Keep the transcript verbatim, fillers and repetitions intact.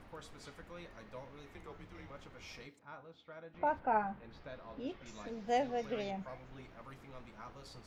course specifically, I don't really think I'll be doing much of a shaped atlas strategy. Пока. Instead, I'll just be like clearing probably everything on the atlas and